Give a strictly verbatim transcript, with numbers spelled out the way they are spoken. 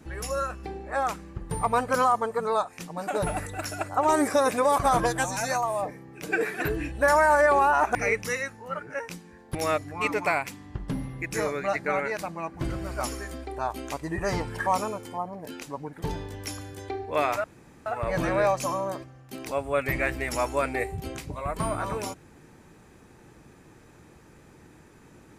Ya, amankan lah, amankan lah, amankan, amankan, wah, kasih sial lah, dewel ya wah, kait-kait orang deh, muak itu tah, itu bagi kalau dia tambah lapun terus tah, tah, pati dia ya, kelanan, kelanan ya, lapun terus, wah, ya dewel soalnya, babuan nih guys nih, babuan nih, kalau no, aduh.